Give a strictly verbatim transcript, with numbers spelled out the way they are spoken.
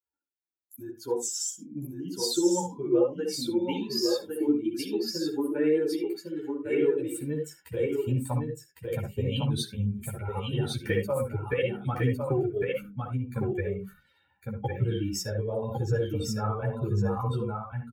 Het was niet zo geweldig zo nieuws voor Xbox in de voorbije week. Halo Infinite krijgt geen campagne, dus geen campagne. Dus je krijgt wel een campagne, maar geen campagne, maar geen campagne. Op release hebben we al gezegd dat ze na enkele maanden, zo na